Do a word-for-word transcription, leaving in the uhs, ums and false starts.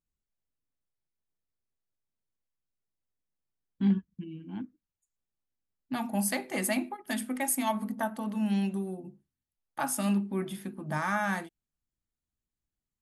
Uhum. Não, com certeza. É importante, porque assim, óbvio que tá todo mundo passando por dificuldade.